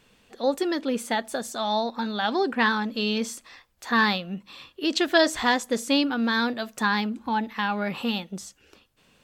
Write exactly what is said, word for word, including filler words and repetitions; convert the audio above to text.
ultimately sets us all on level ground is time. Each of us has the same amount of time on our hands.